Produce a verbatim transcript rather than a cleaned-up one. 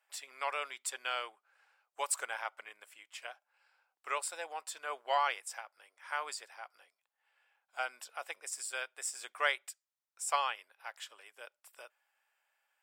wanting not only to know what's going to happen in the future, but also they want to know why it's happening. How is it happening? And I think this is a this is a great sign, actually, that that